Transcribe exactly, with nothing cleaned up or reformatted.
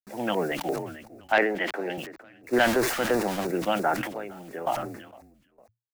성명을 내고 바이든 대통령이 핀란드, 스웨덴 정상들과 나토와의 문제와